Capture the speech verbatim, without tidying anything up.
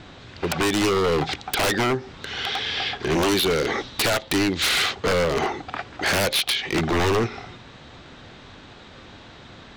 a video of Tiger, and he's a captive uh, hatched iguana.